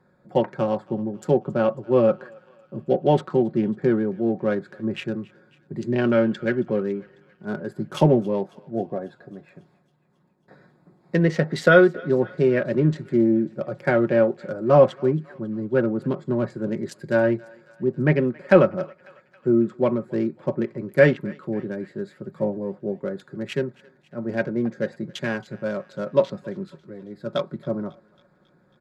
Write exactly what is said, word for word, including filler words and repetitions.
podcast when we'll talk about the work of what was called the Imperial War Graves Commission, but is now known to everybody uh, as the Commonwealth War Graves Commission. In this episode, you'll hear an interview that I carried out uh, last week when the weather was much nicer than it is today with Megan Kelleher, who's one of the public engagement coordinators for the Commonwealth War Graves Commission, and we had an interesting chat about uh, lots of things really, so that will be coming up.